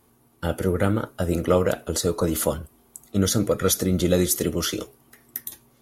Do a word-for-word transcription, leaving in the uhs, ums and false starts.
El programa ha d'incloure el seu codi font, i no se'n pot restringir la distribució.